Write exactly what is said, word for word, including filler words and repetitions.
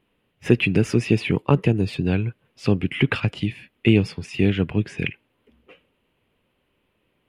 C'est une association internationale sans but lucratif ayant son siège à Bruxelles.